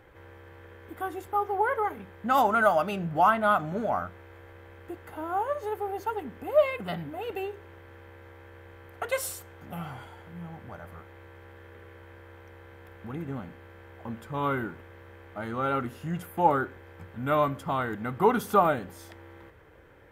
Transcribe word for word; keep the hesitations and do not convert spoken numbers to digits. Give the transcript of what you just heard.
Because you spelled the word right. No, no, no. I mean, why not more? Because if it was something big, then maybe. I just... Uh, you know, whatever. What are you doing? I'm tired. I let out a huge fart, and now I'm tired. Now go to science!